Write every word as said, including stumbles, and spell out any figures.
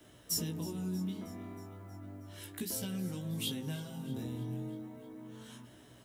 Ces brebis que s'allongeait la mer.